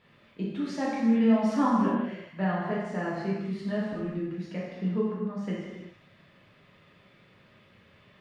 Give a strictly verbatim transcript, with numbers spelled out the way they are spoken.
Et tout ça cumulé ensemble, ben, en fait, ça a fait plus neuf au lieu de plus quatre kilos pendant cette vie.